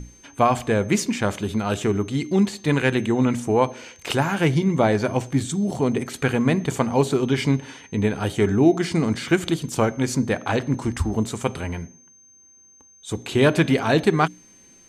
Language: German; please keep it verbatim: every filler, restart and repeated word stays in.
warf der wissenschaftlichen Archäologie und den Religionen vor, klare Hinweise auf Besuche und Experimente von Außerirdischen in den archäologischen und schriftlichen Zeugnissen der alten Kulturen zu verdrängen. So kehrte die alte Macht